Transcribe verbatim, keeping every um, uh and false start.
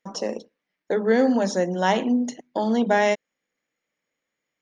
The room was enlightened only by